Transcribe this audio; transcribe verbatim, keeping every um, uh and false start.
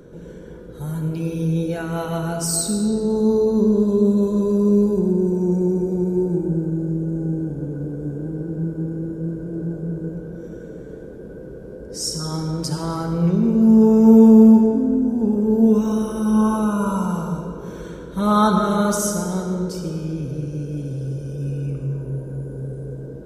Aniyasu Santanua Anasanti